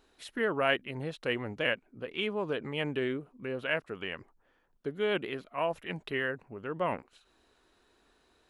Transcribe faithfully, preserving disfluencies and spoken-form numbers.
Shakespeare writes in his statement that the evil that men do lives after them. The good is oft interred with their bones.